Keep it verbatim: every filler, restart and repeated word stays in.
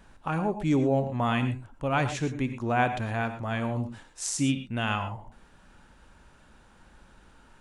I hope you won't mind, but I should be glad to have my own seat now."